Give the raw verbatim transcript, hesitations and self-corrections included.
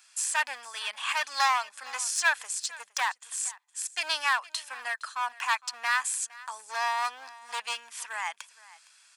suddenly and headlong from the surface to the depths, spinning out from their compact mass a long, living thread.